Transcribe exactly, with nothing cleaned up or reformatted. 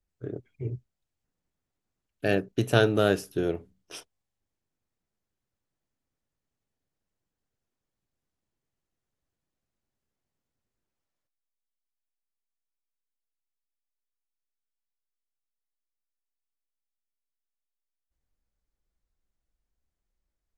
Evet, bir tane daha istiyorum.